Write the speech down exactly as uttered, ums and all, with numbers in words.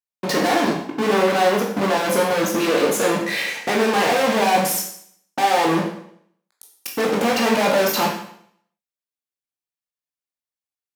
to them, you know, when I was when I was in those meetings. And and then my other jobs, um, with the part-time job I was talking